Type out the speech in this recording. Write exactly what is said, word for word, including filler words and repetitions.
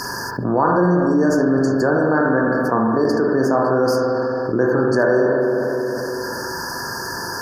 Wandering years in which journeyman went from place to place after his little journey.